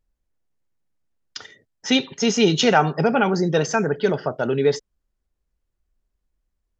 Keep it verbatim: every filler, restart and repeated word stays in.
Sì, sì, sì, c'era è proprio una cosa interessante perché io l'ho fatta all'univers